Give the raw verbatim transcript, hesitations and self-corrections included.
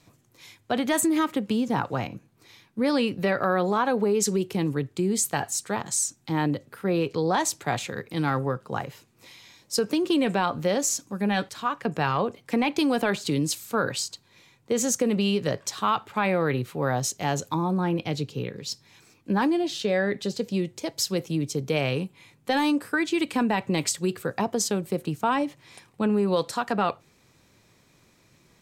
But it doesn't have to be that way. Really, there are a lot of ways we can reduce that stress and create less pressure in our work life. So thinking about this, we're going to talk about connecting with our students first. This is going to be the top priority for us as online educators. And I'm going to share just a few tips with you today. Then I encourage you to come back next week for episode fifty-five, when we will talk about